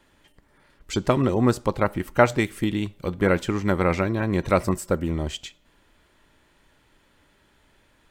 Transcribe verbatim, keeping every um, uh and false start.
Przytomny umysł potrafi w każdej chwili odbierać różne wrażenia, nie tracąc stabilności.